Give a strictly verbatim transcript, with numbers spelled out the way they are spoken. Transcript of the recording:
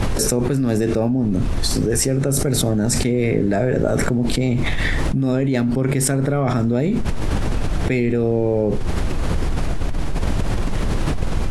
Esto pues no es de todo mundo, esto es de ciertas personas que la verdad como que no deberían por qué estar trabajando ahí, pero